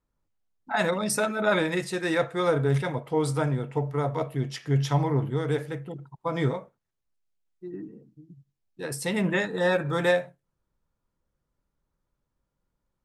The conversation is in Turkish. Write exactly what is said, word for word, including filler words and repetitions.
Yani o insanlar abi neticede yapıyorlar belki ama tozlanıyor, toprağa batıyor, çıkıyor, çamur oluyor, reflektör kapanıyor. Ee, Ya senin de eğer böyle